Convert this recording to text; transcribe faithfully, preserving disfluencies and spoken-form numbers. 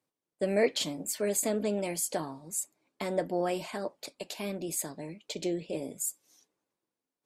The merchants were assembling their stalls, and the boy helped a candy seller to do his.